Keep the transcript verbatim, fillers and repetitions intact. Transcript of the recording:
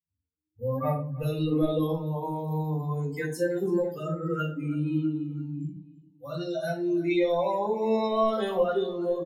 ورب الملائكة المقربين والأنبياء والمرسلين